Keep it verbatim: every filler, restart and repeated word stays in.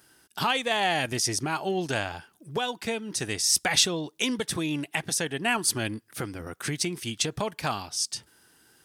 Hi there, this is Matt Alder. Welcome to this special in-between episode announcement from the Recruiting Future podcast.